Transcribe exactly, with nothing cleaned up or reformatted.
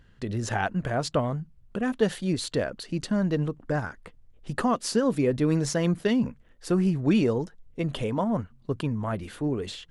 did his hat and passed on, but after a few steps he turned and looked back. He caught Sylvia doing the same thing, so he wheeled and came on, looking mighty foolish.